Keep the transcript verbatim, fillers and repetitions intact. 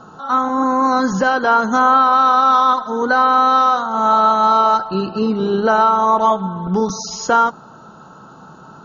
أنزل هؤلاء إلا رب السماوات